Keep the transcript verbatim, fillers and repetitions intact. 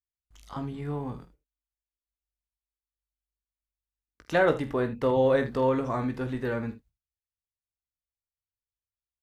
Amigo, claro, tipo en todo, en todos los ámbitos, literalmente.